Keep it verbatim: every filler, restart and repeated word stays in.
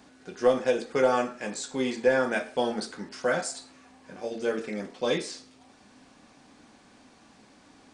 The drum head is put on and squeezed down, that foam is compressed and holds everything in place.